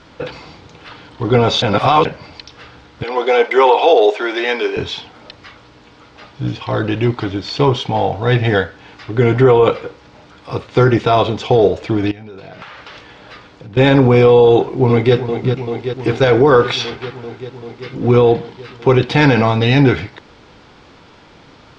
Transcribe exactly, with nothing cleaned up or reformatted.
We're going to send a faucet. Then we're going to drill a hole through the end of this. This is hard to do because it's so small. Right here. We're going to drill a, a thirty thousandths hole through the end of that. Then we'll, when we get, when we get, when we get if that works, we'll put a tenon on the end of